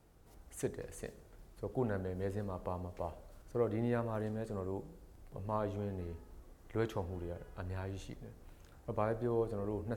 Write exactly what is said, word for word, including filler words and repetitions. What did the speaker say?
စစ်တဲ့အဆင့်ဆိုတော့ကိုယ်နာမည်မဲစင်းမှာပါမှာပါဆိုတော့ဒီနေရာမှာရင်ပဲကျွန်တော်တို့အမှားယွင်းနေလွဲချော်မှုတွေကအများကြီးရှိတယ်။ဘာပဲပြောကျွန်တော်တို့